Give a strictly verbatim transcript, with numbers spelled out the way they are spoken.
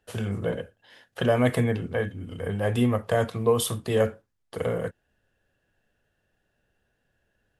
في ال- في الأماكن ال- ال- القديمة بتاعت الأقصر ديت.